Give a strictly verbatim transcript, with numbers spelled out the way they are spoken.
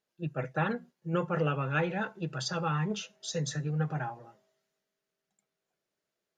I, per tant, no parlava gaire i passava anys sense dir una paraula.